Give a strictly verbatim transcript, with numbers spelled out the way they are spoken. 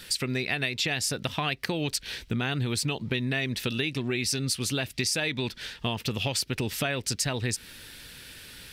From the N H S at the High Court, the man who has not been named for legal reasons was left disabled after the hospital failed to tell his